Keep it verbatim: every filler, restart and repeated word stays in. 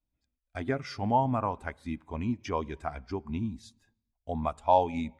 اگر شما مرا تکذیب کنید جای تعجب نیست. امت‌هایی